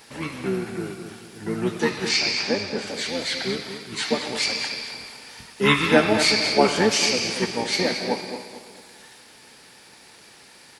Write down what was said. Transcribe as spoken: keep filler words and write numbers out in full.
Puis le, le, le, le texte de chaque thème de façon à ce qu'il soit consacré. Et évidemment, ces trois gestes, ça vous fait penser à quoi?